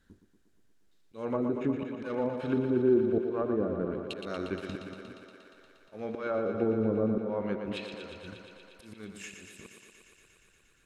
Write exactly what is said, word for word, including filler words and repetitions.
Normalde çünkü devam filmleri bozar yani genelde film. Ama bayağı bozmadan devam etmiş. Siz ne düşünüyorsunuz?